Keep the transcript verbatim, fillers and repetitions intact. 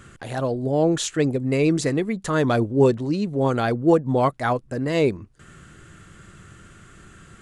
I had a long string of names, and every time I would leave one, I would mark out the name.